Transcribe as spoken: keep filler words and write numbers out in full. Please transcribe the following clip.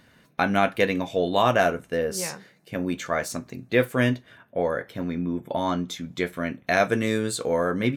I'm not getting a whole lot out of this. Yeah. Can we try something different? Or can we move on to different avenues? Or maybe